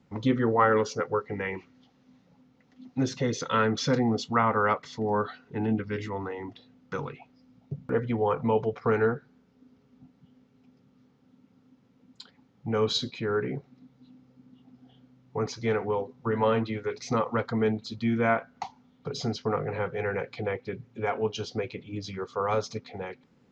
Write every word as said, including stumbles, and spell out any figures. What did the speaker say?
give your wireless network a name. In this case, I'm setting this router up for an individual named Billy. Whatever you want, mobile printer, no security. Once again, it will remind you that it's not recommended to do that, but since we're not going to have internet connected, that will just make it easier for us to connect.